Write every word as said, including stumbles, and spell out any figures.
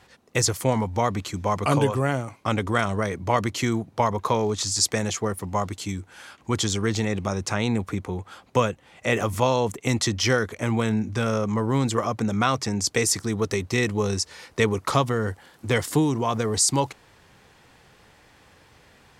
is a form of barbecue, barbacoa. Underground. Underground, right. Barbecue, barbacoa, which is the Spanish word for barbecue, which is originated by the Taino people, but it evolved into jerk. And when the Maroons were up in the mountains, basically what they did was they would cover their food while they were smoking.